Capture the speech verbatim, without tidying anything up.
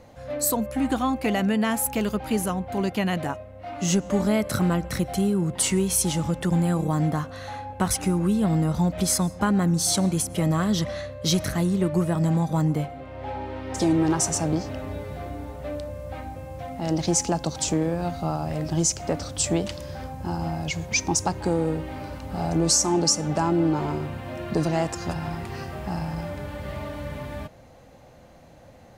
sont plus grands que la menace qu'elles représentent pour le Canada. Je pourrais être maltraitée ou tuée si je retournais au Rwanda. Parce que oui, en ne remplissant pas ma mission d'espionnage, j'ai trahi le gouvernement rwandais. Il y a une menace à sa vie. Elle risque la torture, elle risque d'être tuée. Euh, je ne pense pas que euh, le sang de cette dame euh, devrait être... Euh,